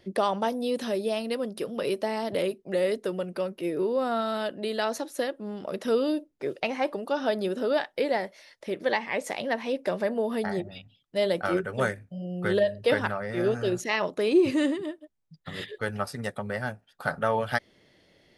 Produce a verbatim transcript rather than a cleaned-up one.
Còn bao nhiêu thời gian để mình chuẩn bị ta, để để tụi mình còn kiểu ờ, đi lo sắp xếp mọi thứ, kiểu An thấy cũng có hơi nhiều thứ á, ý là thịt với lại hải sản là thấy cần phải mua hơi nhiều, À, nên là kiểu ờ đúng mình rồi, ừ, lên quên kế quên hoạch nói kiểu từ ờ, xa một tí. ờ, quên nói sinh nhật con bé ha, khoảng đâu